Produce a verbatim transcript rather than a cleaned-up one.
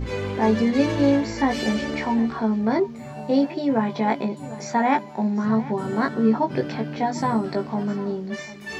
By using names such as Chong Herman, A P Raja, and Saleh Omar Muhammad, we hope to capture some of the common names.